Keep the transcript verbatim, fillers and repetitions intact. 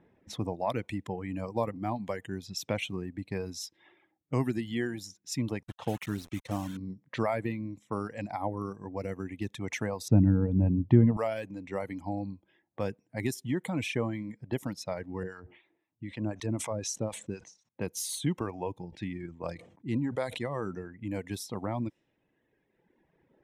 It's with a lot of people, you know, a lot of mountain bikers, especially because over the years, it seems like the culture has become driving for an hour or whatever to get to a trail center and then doing a ride and then driving home. But I guess you're kind of showing a different side where you can identify stuff that's that's super local to you, like in your backyard or, you know, just around the